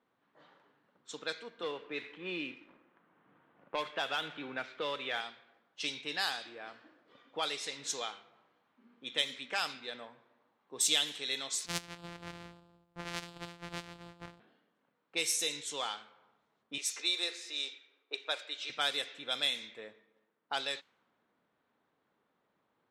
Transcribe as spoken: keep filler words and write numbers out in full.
soprattutto per chi porta avanti una storia centenaria, quale senso ha? I tempi cambiano, così anche le nostre. Che senso ha iscriversi e partecipare attivamente alle